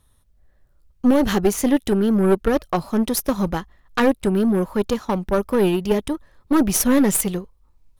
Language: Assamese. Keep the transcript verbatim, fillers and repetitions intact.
মই ভাবিছিলোঁ তুমি মোৰ ওপৰত অসন্তুষ্ট হ'বা আৰু তুমি মোৰ সৈতে সম্পৰ্ক এৰি দিয়াটো মই বিচৰা নাছিলোঁ।